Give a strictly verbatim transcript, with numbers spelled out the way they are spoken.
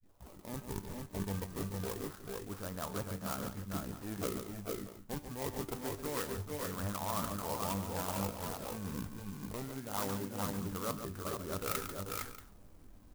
and then the big voice, which I now recognize as not Judy, once more took the story, and ran on for a long while. Only I was interrupted by the other.